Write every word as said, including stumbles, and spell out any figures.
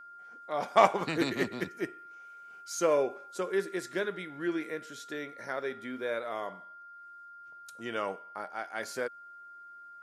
Um, so so it's, it's going to be really interesting how they do that. Um, you know, I, I, I said